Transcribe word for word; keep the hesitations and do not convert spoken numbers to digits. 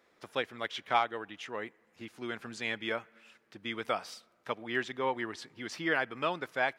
a flight from like Chicago or Detroit. He flew in from Zambia to be with us. A couple of years ago, we were, he was here, and I bemoaned the fact